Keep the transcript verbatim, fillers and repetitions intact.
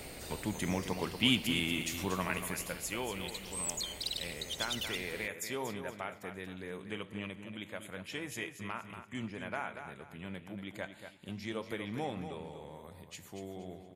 tutti molto colpiti, ci furono manifestazioni, ci furono eh, tante reazioni da parte del, dell'opinione pubblica francese, ma più in generale dell'opinione pubblica in giro per il mondo. Ci fu